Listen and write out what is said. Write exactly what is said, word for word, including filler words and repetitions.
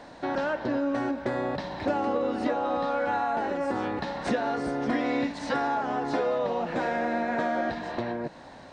Close your eyes, just reach out your hand.